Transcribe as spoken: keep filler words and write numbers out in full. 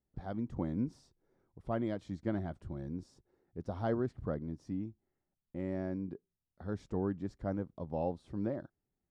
having twins. We're finding out she's going to have twins. It's a high-risk pregnancy, and her story just kind of evolves from there.